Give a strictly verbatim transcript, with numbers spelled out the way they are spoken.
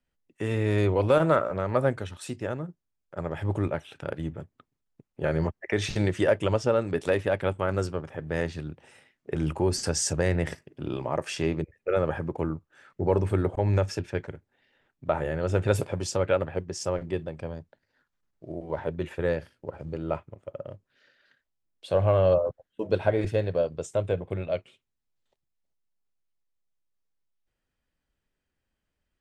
إيه والله انا انا عامه كشخصيتي انا انا بحب كل الاكل تقريبا. يعني ما افتكرش ان في اكله مثلا بتلاقي في اكلات مع الناس ما بتحبهاش ال... الكوسه السبانخ اللي ما اعرفش ايه، بالنسبه لي انا بحب كله. وبرضه في اللحوم نفس الفكره بقى. يعني مثلا في ناس ما بتحبش السمك، لا انا بحب السمك جدا كمان. وبحب الفراخ وبحب اللحمه. فبصراحه انا مبسوط بالحاجه دي فيها، اني ب- بستمتع بكل الاكل.